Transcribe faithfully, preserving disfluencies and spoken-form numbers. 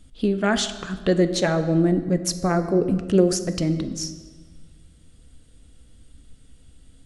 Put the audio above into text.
He rushed after the charwoman with Spargo in close attendance.